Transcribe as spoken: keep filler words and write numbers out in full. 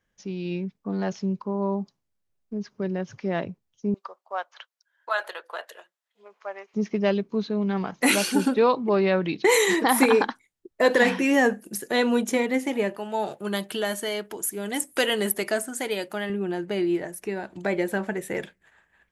Sí, con las cinco escuelas que hay. Cinco, cuatro. Cuatro, cuatro. Me parece. Es que ya le puse una más, la que yo voy a abrir. Sí. Otra actividad eh, muy chévere sería como una clase de pociones, pero en este caso sería con algunas bebidas que va- vayas a ofrecer.